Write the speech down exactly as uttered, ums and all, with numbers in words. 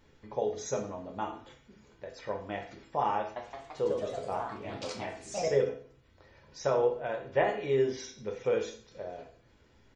called the Sermon on the Mount. That's from Matthew five till just about the end of Matthew seven. So uh, that is the first uh,